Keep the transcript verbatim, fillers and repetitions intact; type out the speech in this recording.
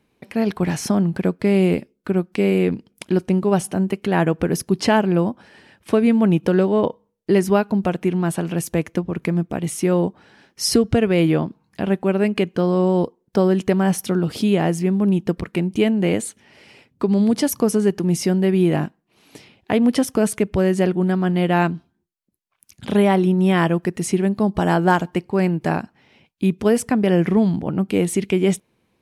chakra del corazón. Creo que, creo que lo tengo bastante claro, pero escucharlo fue bien bonito. Luego les voy a compartir más al respecto porque me pareció súper bello. Recuerden que todo, todo el tema de astrología es bien bonito porque entiendes como muchas cosas de tu misión de vida. Hay muchas cosas que puedes de alguna manera realinear o que te sirven como para darte cuenta y puedes cambiar el rumbo. No quiere decir que ya